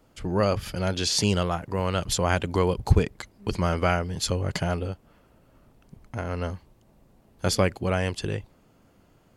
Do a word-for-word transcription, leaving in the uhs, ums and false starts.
it's rough, and I just seen a lot growing up, so I had to grow up quick with my environment. So I kind of, I don't know. That's like what I am today.